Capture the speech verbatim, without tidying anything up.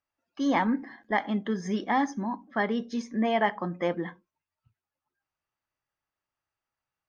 Tiam la entuziasmo fariĝis nerakontebla.